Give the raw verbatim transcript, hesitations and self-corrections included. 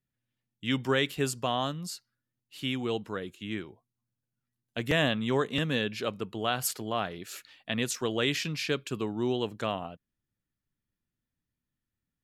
You break his bonds, he will break you. Again, your image of the blessed life and its relationship to the rule of God